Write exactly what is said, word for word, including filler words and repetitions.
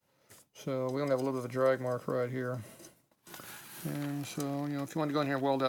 So we only have a little bit of a drag mark right here. And so, you know, if you want to go in here and weld